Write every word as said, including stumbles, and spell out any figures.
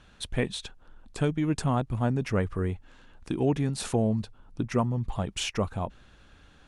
was pitched, Toby retired behind the drapery, the audience formed, the drum and pipes struck up.